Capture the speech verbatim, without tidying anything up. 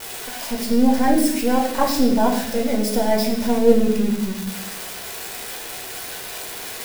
Das hat nur Hans-Georg Assenbach den österreichischen Parolympiken.